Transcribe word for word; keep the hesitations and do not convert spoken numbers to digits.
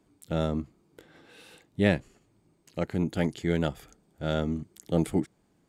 Um, yeah, I couldn't thank you enough. Um, unfortunately,